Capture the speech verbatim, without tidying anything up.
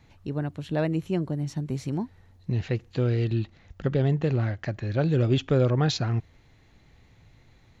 y bueno, pues la bendición con el Santísimo. En efecto, el, propiamente la Catedral del Obispo de Roma, San